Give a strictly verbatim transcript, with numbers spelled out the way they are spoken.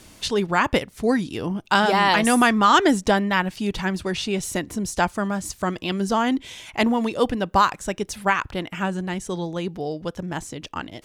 actually wrap it for you. Um, yes. I know my mom has done that a few times where she has sent some stuff from us from Amazon. And when we open the box, like it's wrapped and it has a nice little label with a message on it.